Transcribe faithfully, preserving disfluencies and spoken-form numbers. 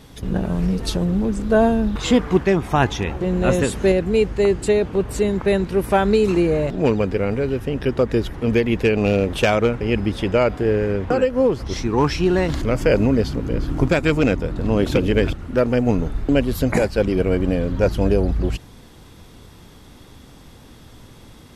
Nu, niciun mult, dar... Ce putem face? Ne Astea... permite ce puțin pentru familie. Mult mă deranjează, fiindcă toate sunt învelite în ceară, erbicidate, are gust. Și roșiile? La fel, nu le stropesc. Cu piatră vânătă, nu exagerez, dar mai mult nu. Mergeți în piața liberă, mai bine dați un leu în plus.